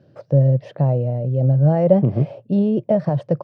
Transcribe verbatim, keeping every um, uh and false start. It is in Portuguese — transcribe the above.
da Biscaia e a Madeira, uhum. e arrasta